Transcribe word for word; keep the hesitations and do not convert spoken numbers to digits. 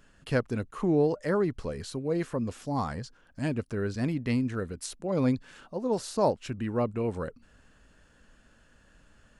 kept in a cool, airy place away from the flies, and if there is any danger of it spoiling, a little salt should be rubbed over it.